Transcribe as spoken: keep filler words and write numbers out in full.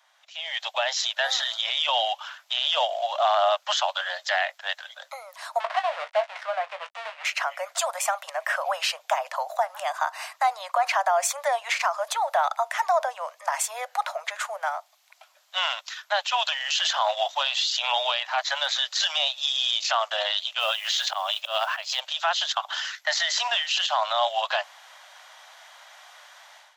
听语的关系，但是也有、嗯、也有呃不少的人在，对对对。嗯，我们看到有消息说呢，这个新的鱼市场跟旧的相比呢，可谓是改头换面哈。那你观察到新的鱼市场和旧的，呃，看到的有哪些不同之处呢？嗯，那旧的鱼市场我会形容为它真的是字面意义上的一个鱼市场，一个海鲜批发市场。但是新的鱼市场呢，我感